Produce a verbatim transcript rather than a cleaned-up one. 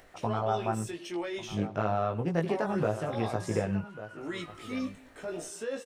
pengalaman uh, mungkin tadi kita akan bahasnya organisasi dan